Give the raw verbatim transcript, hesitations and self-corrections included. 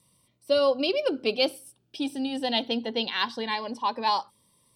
So maybe the biggest piece of news, and I think the thing Ashley and I want to talk about